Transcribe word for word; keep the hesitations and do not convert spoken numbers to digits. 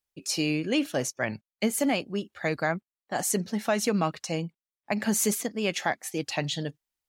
to Leadflow Sprint. It's an eight-week program that simplifies your marketing and consistently attracts the attention of